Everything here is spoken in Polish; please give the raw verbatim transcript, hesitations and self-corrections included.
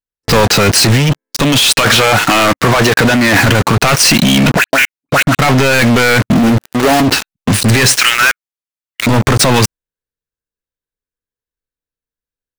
to całe C V. Tomasz także prowadzi Akademię Rekrutacji i tak naprawdę jakby wgląd w dwie strony, bo pracował